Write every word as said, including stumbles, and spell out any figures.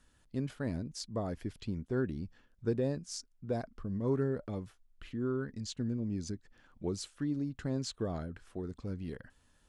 In France, by fifteen thirty, the dance, that promoter of pure instrumental music, was freely transcribed for the clavier.